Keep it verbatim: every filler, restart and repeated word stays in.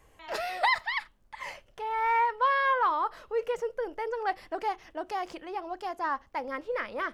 แกบ้าเหรออุ้ยแกฉันตื่นเต้นจังเลยแล้วแกแล้วแกคิดหรือยังว่าแกจะแต่งงานที่ไหนอะ